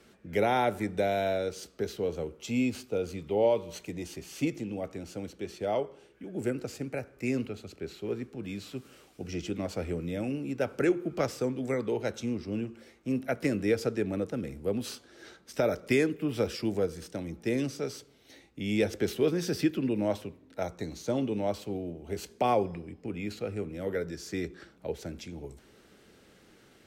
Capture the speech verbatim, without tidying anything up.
grávidas, pessoas autistas, idosos que necessitem de uma atenção especial, e o governo está sempre atento a essas pessoas, e por isso o objetivo da nossa reunião e da preocupação do governador Ratinho Júnior em atender essa demanda também. Vamos estar atentos, as chuvas estão intensas e as pessoas necessitam do nosso atenção, do nosso respaldo, e por isso a reunião, agradecer ao Santinho Rovelo.